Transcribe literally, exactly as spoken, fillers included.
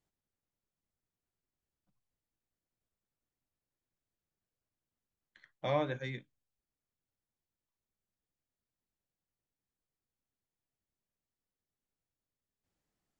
اه دي حقيقة.